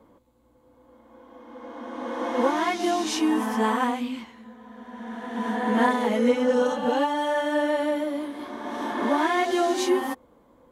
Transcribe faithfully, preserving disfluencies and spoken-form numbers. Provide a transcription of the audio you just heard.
Why don't you fly, my little bird? Why don't you